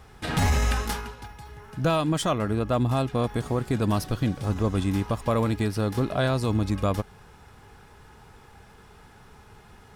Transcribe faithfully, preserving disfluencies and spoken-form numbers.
دا مشال اړیو د مهال په پیښور کې د ماسپخین دوه بجې دی په خبرونه کې ز ګل ایاز او مجید بابا